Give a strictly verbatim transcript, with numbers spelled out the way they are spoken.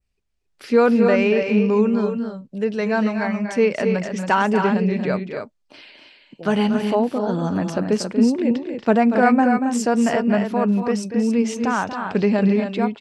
fjorten dage, en måned, lidt længere nogle gange til, at man skal starte i det her nye job. job. Hvordan forbereder man sig bedst muligt? Hvordan gør man sådan, at man får den bedst mulige start på det her nye job?